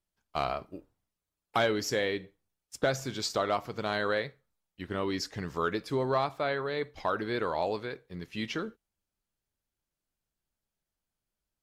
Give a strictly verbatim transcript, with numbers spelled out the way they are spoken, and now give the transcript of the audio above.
Uh, I always say it's best to just start off with an I R A. You can always convert it to a Roth I R A, part of it or all of it in the future.